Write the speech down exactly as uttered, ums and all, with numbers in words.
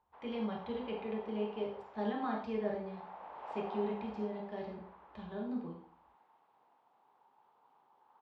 ത്തിലെ മറ്റൊരു കെട്ടിടത്തിലേക്ക് സ്ഥലം മാറ്റിയതറിഞ്ഞ് സെക്യൂരിറ്റി ജീവനക്കാരൻ തളർന്നുപോയി.